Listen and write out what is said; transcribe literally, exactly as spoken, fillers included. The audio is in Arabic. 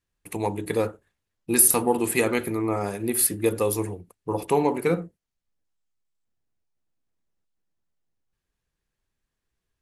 رحتهم قبل كده. لسه برضو في اماكن انا نفسي بجد ازورهم. رحتهم قبل كده.